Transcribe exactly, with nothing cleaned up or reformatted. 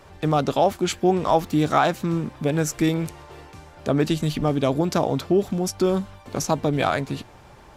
immer draufgesprungen auf die Reifen, wenn es ging, damit ich nicht immer wieder runter und hoch musste. Das hat bei mir eigentlich